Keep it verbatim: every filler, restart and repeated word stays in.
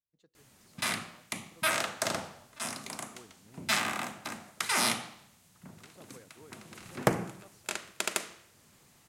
a transmissão foi muito os apoiadores.